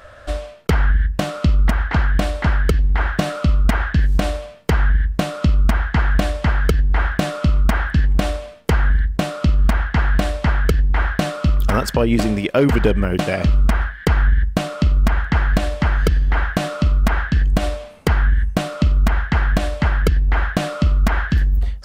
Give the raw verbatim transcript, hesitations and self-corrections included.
And that's by using the overdub mode there.